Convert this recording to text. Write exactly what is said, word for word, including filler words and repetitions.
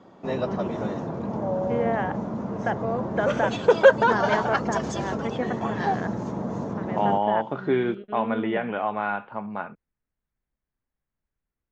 내가 다 밀어야 돼. เพื่อจัดจัดจัดหมาแมวจัดจัดค่ะเพื่อแก้ปัญหาหมาแมว อ๋อ จัดจัด ก็คือเอามาเลี้ยงหรือเอามาทำหมัน